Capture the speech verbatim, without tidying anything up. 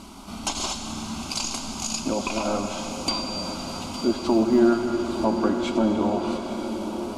You also have this tool here. I'll break the springs off.